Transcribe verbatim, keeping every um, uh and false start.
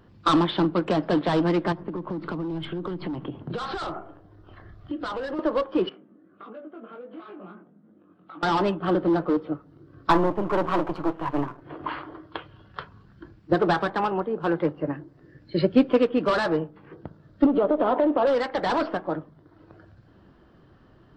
আমার সম্পর্কে আজকাল ড্রাইভারের কাছ থেকে খোঁজ খবর নেওয়া শুরু করেছে নাকি? যশোর, কি পাগলের মতো বকছিস? আমরা তো তোর ভালো চাই মা। আমার অনেক ভালো তোমরা করেছো, আর নতুন করে ভালো কিছু করতে হবে না। দেখো, ব্যাপারটা আমার মোটেই ভালো ঠেকছে না। শেষে কি থেকে কি গড়াবে, তুমি যত তাড়াতাড়ি পারো এর একটা ব্যবস্থা করো।